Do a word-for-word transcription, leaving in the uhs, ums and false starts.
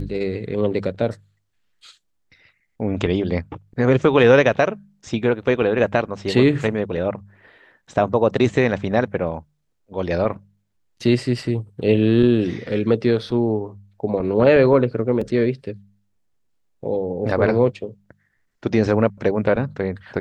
de, en el de Qatar. Uh, increíble. ¿Él fue goleador de Qatar? Sí, creo que fue goleador de Qatar, no se llevó el Sí, premio de goleador. Estaba un poco triste en la final, pero goleador. sí, sí, sí. Él, él metió su como nueve goles, creo que metió, ¿viste? O, o A fueron ver, ocho. ¿tú tienes alguna pregunta ahora? Estoy,